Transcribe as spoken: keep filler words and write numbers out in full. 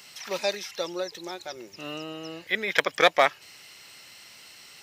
sepuluh hari sudah mulai dimakan. Hmm, ini dapat berapa?